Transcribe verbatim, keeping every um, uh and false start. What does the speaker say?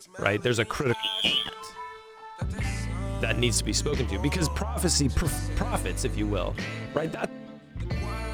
right? There's a critical point that needs to be spoken to, because prophecy prof- profits, if you will, right? That